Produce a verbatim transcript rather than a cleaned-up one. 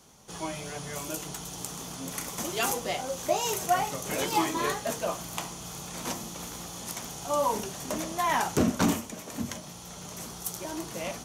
Queen right here on this one. Y'all move back. Big, right? Yeah, Mom. Let's go. Oh, now. Y'all move back.